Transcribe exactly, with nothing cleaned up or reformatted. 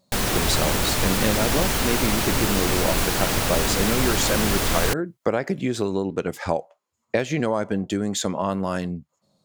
themselves. And, and I'd love maybe you could give me a little off-the-cuff advice. I know you're semi-retired, but I could use a little bit of help. As you know, I've been doing some online